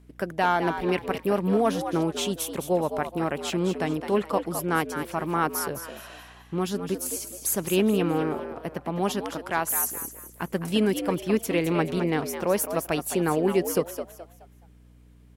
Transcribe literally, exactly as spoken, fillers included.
когда, например, партнер может научить другого партнера чему-то, а не только узнать информацию. Может быть, со временем это поможет как раз отодвинуть компьютер или мобильное устройство, пойти на улицу.